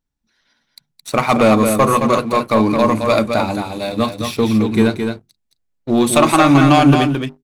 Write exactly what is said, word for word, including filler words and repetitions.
بصراحة ب- بفرغ بقى الطاقة والقرف بقى بتاع ال- ضغط الشغل وكده. وصراحة أنا من النوع اللي